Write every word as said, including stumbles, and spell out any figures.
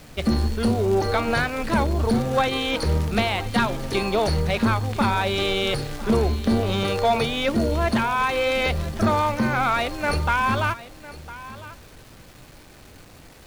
ลูกกำนันเขารวยแม่เจ้าจึงยกให้เขาไปลูกทุ่งก็มีหัวใจร้องไห้น้ำตาไหล